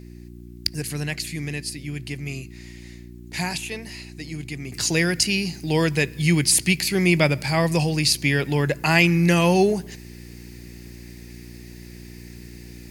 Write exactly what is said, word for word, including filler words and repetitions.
that for the next few minutes that you would give me passion, that you would give me clarity, Lord, that you would speak through me by the power of the Holy Spirit. Lord, I know